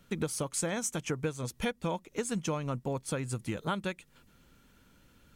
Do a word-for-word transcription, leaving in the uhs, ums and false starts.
The success that your business pep talk is enjoying on both sides of the Atlantic,